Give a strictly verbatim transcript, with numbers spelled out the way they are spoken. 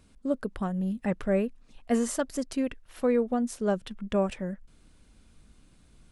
Look upon me, I pray, as a substitute for your once loved daughter.